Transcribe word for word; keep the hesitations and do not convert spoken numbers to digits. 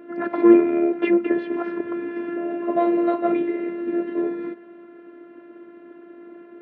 夏に休憩します。カバンの中身で言うと